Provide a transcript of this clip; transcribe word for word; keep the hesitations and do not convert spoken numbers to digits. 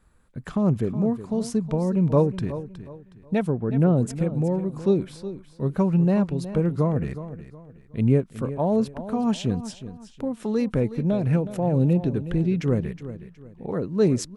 A convent more closely barred and bolted. Never were nuns kept more recluse, or golden apples better guarded. And yet, for all his precautions, poor Felipe could not help falling into the pit he dreaded, or at least